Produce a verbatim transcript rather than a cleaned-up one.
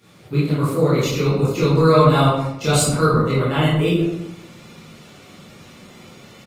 Week number four, it's Joe, with Joe Burrow, now Justin Herbert. They were nine and eight.